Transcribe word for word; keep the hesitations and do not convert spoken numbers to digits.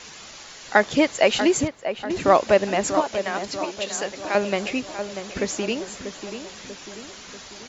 Are kids actually, Are kids actually enthralled by the mascot enough to be interested in parliamentary proceedings?